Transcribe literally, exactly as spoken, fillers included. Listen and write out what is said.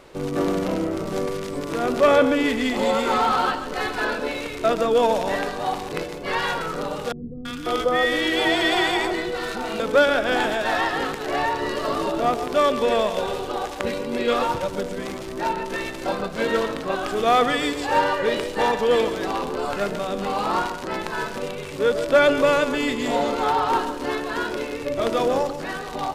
Stand by me, oh Lord, stand by me, as I walk, stand by me, the bed, if I stumble, pick me up, help me drink, from the bitter cup till I reach, reach for glory, stand by me, stand by me, as I walk,